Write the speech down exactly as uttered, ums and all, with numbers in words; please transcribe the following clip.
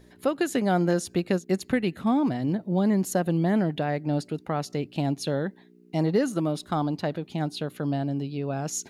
Focusing on this because it's pretty common, one in seven men are diagnosed with prostate cancer, and it is the most common type of cancer for men in the U S.